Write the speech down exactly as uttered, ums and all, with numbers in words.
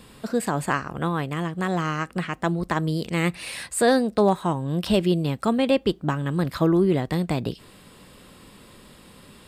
ก็คือสาวๆหน่อยน่ารักน่ารักนะคะตามูตามินะซึ่งตัวของเควินเนี่ยก็ไม่ได้ปิดบังนะเหมือนเขารู้อยู่แล้วตั้งแต่เด็ก